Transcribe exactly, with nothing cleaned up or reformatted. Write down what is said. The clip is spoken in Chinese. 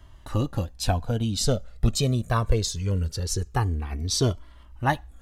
可可巧克力色，不建议搭配使用的则是淡蓝色。来，